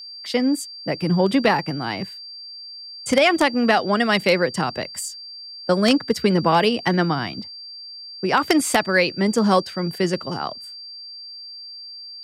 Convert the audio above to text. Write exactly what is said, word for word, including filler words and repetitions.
actions that can hold you back in life. Today, I'm talking about one of my favorite topics, the link between the body and the mind. We often separate mental health from physical health.